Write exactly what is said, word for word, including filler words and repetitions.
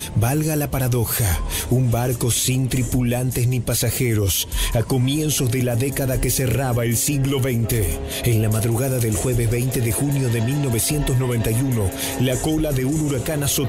Valga la paradoja, un barco sin tripulantes ni pasajeros, a comienzos de la década que cerraba el siglo veinte. En la madrugada del jueves veinte de junio de mil novecientos noventa y uno, la cola de un huracán azotó